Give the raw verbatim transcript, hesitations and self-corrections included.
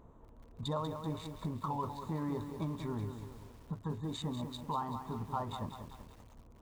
Jellyfish can cause serious injuries, the physician explains to the patient.